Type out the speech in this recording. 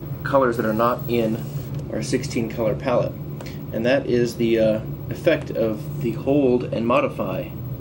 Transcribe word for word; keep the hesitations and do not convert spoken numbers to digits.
colors that are not in our sixteen color palette. And that is the uh, effect of the hold and modify